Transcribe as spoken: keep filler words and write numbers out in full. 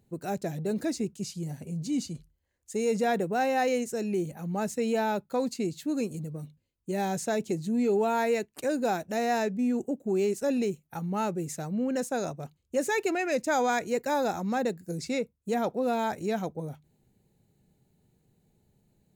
buƙata don kashe kishina, in ji shi. Sai ya ja da baya ya yi tsalle, amma sai ya kauce curin inaban. Ya sake juyowa ya ƙirga ɗaya biyu uku ya yi tsalle, amma bai samu nasara ba. Ya sake maimaitawa ya ƙara, amma daga ƙarshe ya haƙura ya haƙura.